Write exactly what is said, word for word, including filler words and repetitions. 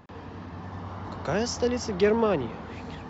какая столица германии?